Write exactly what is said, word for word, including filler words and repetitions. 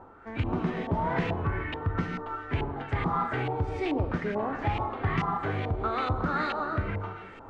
Sing it, girl. Uh-huh.